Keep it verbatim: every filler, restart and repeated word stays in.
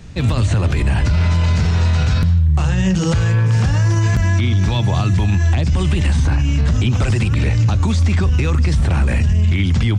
è valsa la pena. Il nuovo album Apple Venus, imprevedibile, acustico e orchestrale, il più